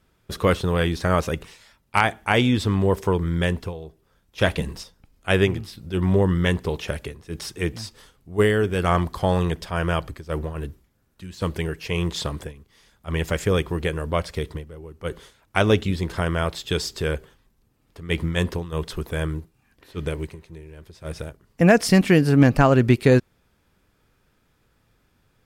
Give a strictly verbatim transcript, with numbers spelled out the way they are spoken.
This question, the way I use timeouts, like I, I use them more for mental check-ins. I think it's they're more mental check-ins. It's it's yeah. where that I'm calling a timeout because I want to do something or change something. I mean, if I feel like we're getting our butts kicked, maybe I would. But I like using timeouts just to to make mental notes with them so that we can continue to emphasize that. And that's interesting mentality because